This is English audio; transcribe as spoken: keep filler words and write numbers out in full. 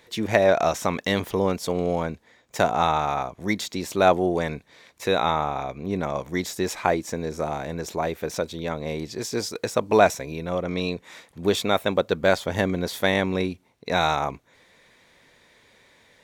you had uh, some influence on to uh, reach this level and to uh, you know, reach this heights in his uh, in his life at such a young age. It's just it's a blessing, you know what I mean? Wish nothing but the best for him and his family. Um,